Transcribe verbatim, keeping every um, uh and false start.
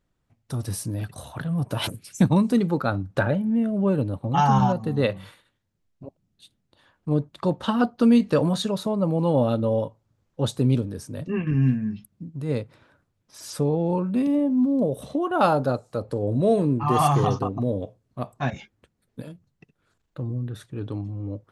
とですね、これも大、本当に僕は題名を覚えるの本当苦手で、あもう、もうこうパーッと見て面白そうなものをあの押してみるんですね。ー、うんうん。で、それもホラーだったと思うんですけれどあも、あ、あ、はい。ね、と思うんですけれども、